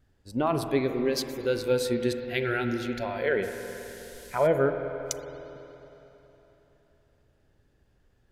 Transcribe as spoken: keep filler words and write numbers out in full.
It's not as big of a risk for those of us who just hang around this Utah area. However,